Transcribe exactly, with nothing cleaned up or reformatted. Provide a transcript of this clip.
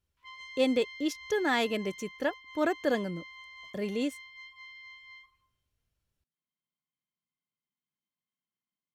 എന്റെ ഇഷ്ടനായകന്റെ ചിത്രം പുറത്തിറങ്ങുന്നു. റിലീസ്